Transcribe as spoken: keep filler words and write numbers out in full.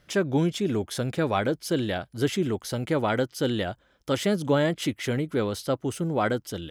च्या गोंयची लोकसंख्या वाडत चल्ल्या जशी लोकसंख्या वाडत चल्ल्या, तशेंच गोंयांत शिक्षणीक वेवस्था पसून वाडत चल्ल्या.